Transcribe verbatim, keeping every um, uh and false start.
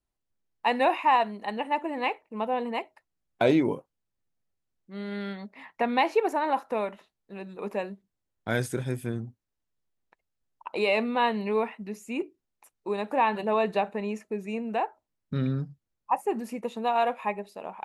هنروح هنروح ناكل هناك في المطعم اللي هناك. ايوه. امم طب ماشي، بس انا اللي اختار الاوتيل. عايز تروحي فين؟ يا اما نروح دوسيت وناكل عند اللي هو الجابانيز كوزين ده. امم. حاسه دوسيت عشان ده اقرب حاجه بصراحه.